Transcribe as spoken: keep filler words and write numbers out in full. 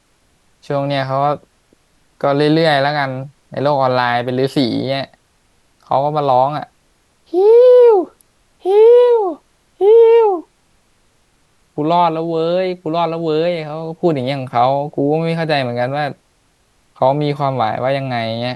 ช่วงเนี้ยเขาก็ก็เรื่อยๆแล้วกันในโลกออนไลน์เป็นฤาษีเนี่ยเขาก็มาร้องอ่ะฮิวฮิวฮิวกูรอดแล้วเว้ยกูรอดแล้วเว้ยเขาก็พูดอย่างเงี้ยของเขากูก็ไม่เข้าใจเหมือนกันว่าเขามีความหมายว่ายังไงเนี่ย